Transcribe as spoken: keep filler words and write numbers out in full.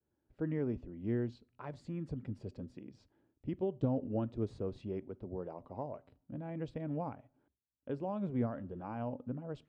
For nearly three years, I've seen some consistencies. People don't want to associate with the word alcoholic, and I understand why. As long as we aren't in denial, then my response